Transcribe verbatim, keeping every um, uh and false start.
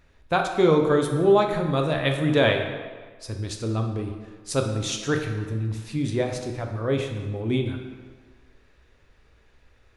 "That girl grows more like her mother every day," said Mister Lumbey, suddenly stricken with an enthusiastic admiration of Morlena.